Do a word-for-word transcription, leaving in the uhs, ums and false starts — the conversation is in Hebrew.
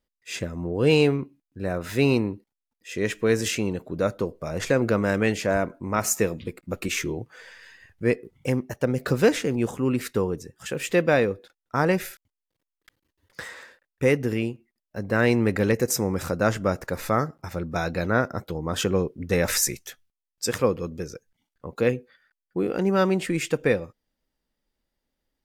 שאמורים להבין שיש פה איזושהי נקודת תורפה, יש להם גם מאמן שהיה מאסטר בקישור, ואתה מקווה שהם יוכלו לפתור את זה. עכשיו שתי בעיות. א', פדרי עדיין מגלה את עצמו מחדש בהתקפה, אבל בהגנה התרומה שלו די אפסית. צריך להודות בזה, אוקיי? אני מאמין שהוא ישתפר.